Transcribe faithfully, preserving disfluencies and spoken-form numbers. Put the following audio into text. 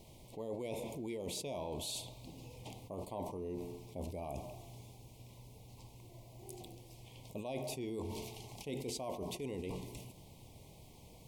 wherewith we ourselves are comforted of God. I'd like to take this opportunity